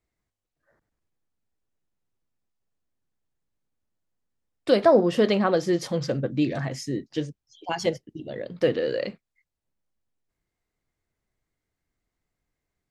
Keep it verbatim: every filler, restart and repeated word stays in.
对，但我不确定他们是冲绳本地人还是就是其他县市的日本人。对对对。